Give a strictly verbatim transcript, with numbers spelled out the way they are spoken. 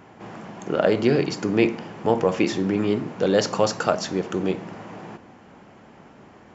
The idea is to make more profits we bring in, the less cost cuts we have to make.